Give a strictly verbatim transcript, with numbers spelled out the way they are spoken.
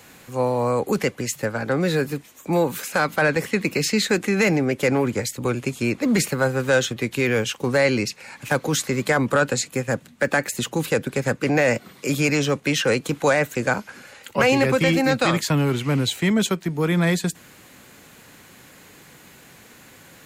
Εγώ ούτε πίστευα. Νομίζω ότι μου θα παραδεχτείτε κι εσείς ότι δεν είμαι καινούρια στην πολιτική. Δεν πίστευα βεβαίως ότι ο κύριος Κουδέλης θα ακούσει τη δικιά μου πρόταση και θα πετάξει τη σκούφια του και θα πει ναι, γυρίζω πίσω εκεί που έφυγα. Όχι, μα είναι ποτέ δυνατό. Υπήρξαν ορισμένες φήμες ότι μπορεί να είσαι